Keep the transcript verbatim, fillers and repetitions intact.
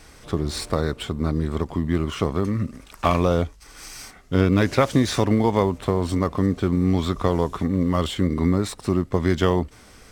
który staje przed nami w roku jubileuszowym, ale najtrafniej sformułował to znakomity muzykolog Marcin Gmys, który powiedział: